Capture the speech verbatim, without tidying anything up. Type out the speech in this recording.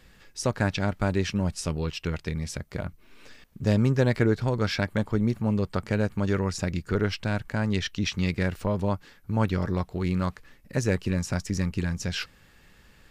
Szakács Árpád és Nagy Szabolcs történészekkel. De mindenekelőtt hallgassák meg, hogy mit mondott a kelet-magyarországi Köröstárkány és Kisnyégerfalva magyar lakóinak ezerkilencszáztizenkilences